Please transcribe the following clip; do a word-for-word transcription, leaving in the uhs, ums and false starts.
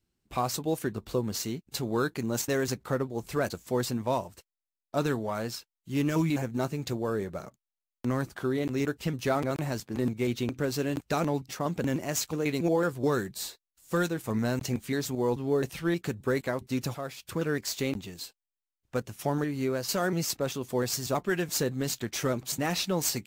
possible for diplomacy to work unless there is a credible threat of force involved. Otherwise, you know you have nothing to worry about. North Korean leader Kim Jong-un has been engaging President Donald Trump in an escalating war of words, further fomenting fears World War Three could break out due to harsh Twitter exchanges. But the former U S Army Special Forces operative said Mister Trump's national security